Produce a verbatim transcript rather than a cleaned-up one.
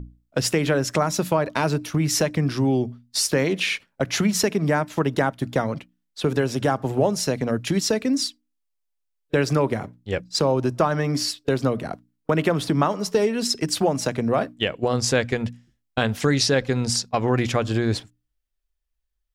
a stage that is classified as a three second rule stage, a three second gap for the gap to count. So if there's a gap of one second or two seconds, there's no gap. Yep. So the timings, there's no gap. When it comes to mountain stages, it's one second, right? Yeah, one second and three seconds. I've already tried to do this